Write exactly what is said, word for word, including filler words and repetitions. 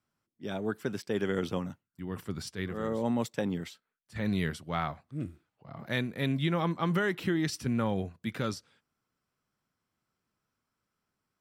Yeah, I work for the state of Arizona. You work for the state of for Arizona? Almost ten years. ten years, wow. Hmm. Wow. And, and you know, I'm I'm very curious to know because